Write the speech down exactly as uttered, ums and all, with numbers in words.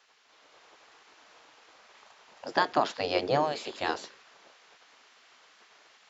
за то что я делаю сейчас.